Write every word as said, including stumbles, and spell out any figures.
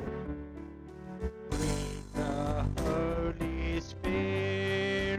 Bring the Holy Spirit.